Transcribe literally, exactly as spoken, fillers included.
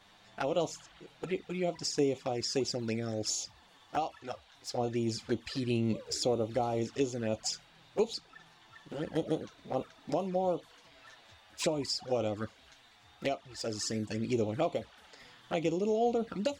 Uh, what else? What do, you, what do you have to say if I say something else? Oh, no. It's one of these repeating sort of guys, isn't it? Oops. One, one more choice, whatever. Yep, he says the same thing either way. Okay. When I get a little older, I'm def